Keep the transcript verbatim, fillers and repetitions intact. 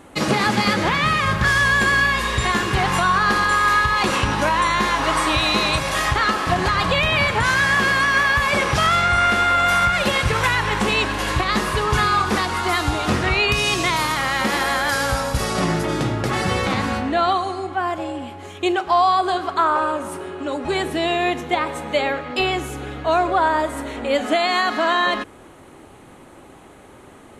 In all of Oz, no wizard that there is or was is ever